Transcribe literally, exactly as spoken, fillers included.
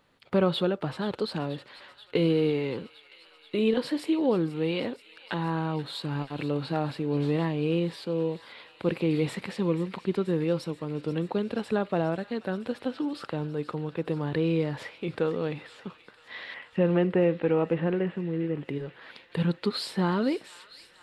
pero suele pasar, tú sabes. Eh, y no sé si volver a usarlo, o sea, si volver a eso, porque hay veces que se vuelve un poquito tedioso cuando tú no encuentras la palabra que tanto estás buscando y como que te mareas y todo eso. Realmente, pero a pesar de eso, muy divertido. Pero tú sabes.